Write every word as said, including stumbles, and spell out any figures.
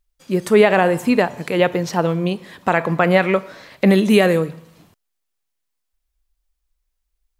Y estoy agradecida de que haya pensado en mí para acompañarlo en el día de hoy.